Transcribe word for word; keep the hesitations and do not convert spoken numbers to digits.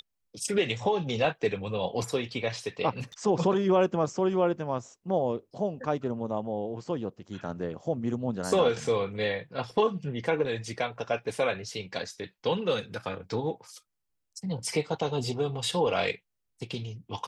すでに本になってるものは遅い気がしてて。あ、そう、それ言われてます。それ言われてます。もう本書いてるものはもう遅いよって聞いたんで、本見るもんじゃないそうです、なと思って。そうね。本に書くのに時間かかってさらに進化して、どんどん、だからどう、手の付け方が自分も将来的に分